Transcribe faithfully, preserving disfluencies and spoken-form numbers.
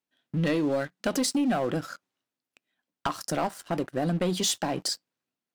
Nee hoor, dat is niet nodig. Achteraf had ik wel een beetje spijt.